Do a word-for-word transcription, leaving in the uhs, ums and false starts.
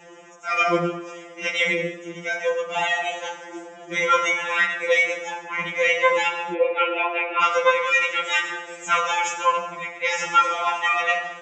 സന്തോഷത്തോടും